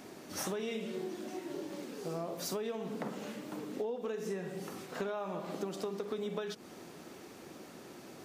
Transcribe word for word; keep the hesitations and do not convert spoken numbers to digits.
в, своей, в своем образе храма, потому что он такой небольшой.